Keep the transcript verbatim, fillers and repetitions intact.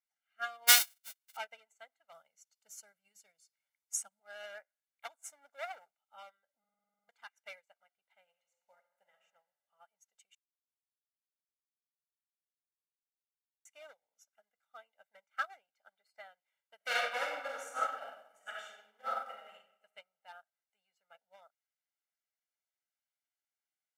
how are they incentivized to serve users somewhere else in the globe? Um, the taxpayers that might be paying to support the national uh, institution. Skills and the kind of mentality to understand that their own little saga is actually not going to be the thing that the user might want.